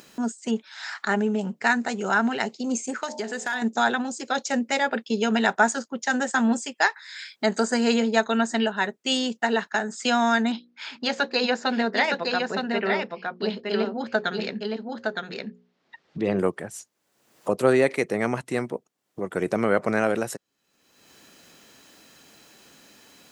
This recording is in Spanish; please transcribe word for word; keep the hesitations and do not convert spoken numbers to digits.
Oh, sí, a mí me encanta, yo amo la aquí mis hijos ya se saben toda la música ochentera porque yo me la paso escuchando esa música, entonces ellos ya conocen los artistas, las canciones, y eso que ellos son de y otra eso que época, ellos pues, son de otra pero época, pues, les, les pero gusta les, también. les gusta también. Bien, Lucas. Otro día que tenga más tiempo, porque ahorita me voy a poner a ver la